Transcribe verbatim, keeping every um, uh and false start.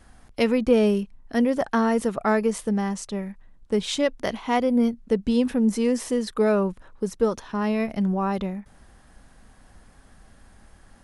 Every day, under the eyes of Argus the master, the ship that had in it the beam from Zeus's grove was built higher and wider.